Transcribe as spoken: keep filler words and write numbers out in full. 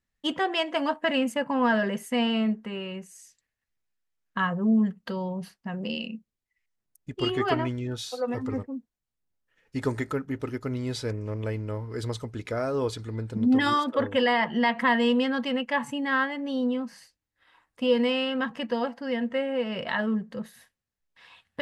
Y también tengo experiencia con adolescentes, adultos también. ¿Y por Y qué con bueno, por niños? lo Ah, menos perdón. eso. ¿Y con qué con- y por qué con niños en online no? ¿Es más complicado o simplemente no te No, gusta? porque O... la, la academia no tiene casi nada de niños, tiene más que todo estudiantes eh, adultos.